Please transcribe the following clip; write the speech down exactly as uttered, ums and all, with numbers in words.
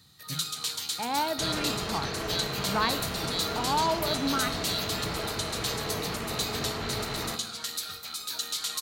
Every part, right? All of my